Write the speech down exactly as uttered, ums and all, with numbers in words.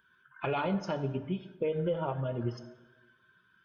Allein seine Gedichtbände haben eine besondere